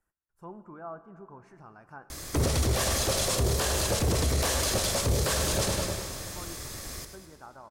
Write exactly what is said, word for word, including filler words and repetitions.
从主要进出口市场来看，贸易分别达到